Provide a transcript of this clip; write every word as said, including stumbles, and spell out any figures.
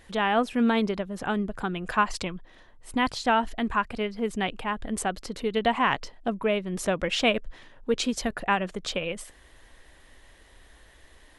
Giles, reminded of his unbecoming costume, snatched off and pocketed his nightcap and substituted a hat, of grave and sober shape, which he took out of the chaise.